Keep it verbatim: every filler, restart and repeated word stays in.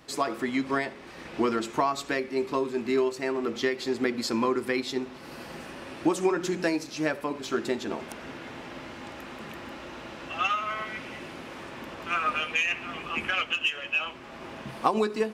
It's like for you, Grant, whether it's prospecting, closing deals, handling objections, maybe some motivation. What's one or two things that you have focus or attention on? Um, I don't know, man. I'm, I'm kind of busy right now. I'm with you.